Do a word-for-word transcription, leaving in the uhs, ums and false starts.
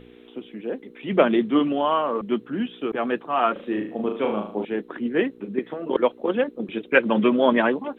ce sujet. Et puis, ben, les deux mois de plus permettra à ces promoteurs d'un projet privé de défendre leur projet. Donc, j'espère que dans deux mois, on y arrivera.